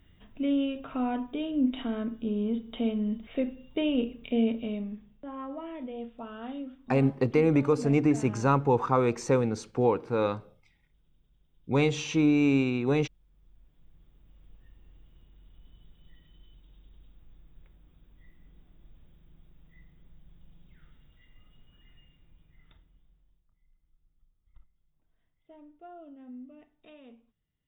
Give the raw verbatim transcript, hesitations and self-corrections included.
Recording time is ten fifty a m I'm telling you because I need this example of how you excel in a sport. Uh, when she, when she Sample number eight.